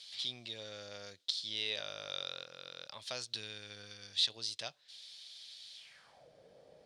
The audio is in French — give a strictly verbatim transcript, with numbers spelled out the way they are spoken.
King, heu, qui est, heu, en face de chez Rosita.